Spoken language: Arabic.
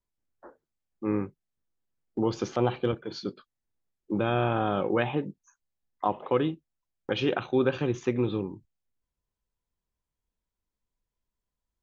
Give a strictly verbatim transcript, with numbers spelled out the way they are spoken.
امم بص استنى احكي لك قصته. ده واحد عبقري، ماشي، اخوه دخل السجن ظلم.